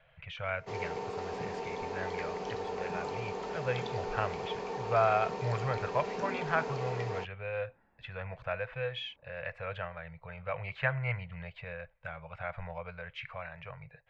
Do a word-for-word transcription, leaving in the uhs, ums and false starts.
که شاید میگم مثلا مثل اسکیپیزم یا اپیزود قبلی مقداری مبهم باشه و موضوع انتخاب میکنیم، هر کدوم راجع به چیزهای مختلفش اطلاع جمع آوری میکنیم و اون یکی هم نمیدونه که در واقع طرف مقابل داره چی کار انجام میده.